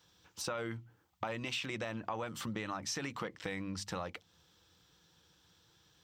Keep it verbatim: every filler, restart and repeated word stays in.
So I initially then, I went from being like silly quick things to like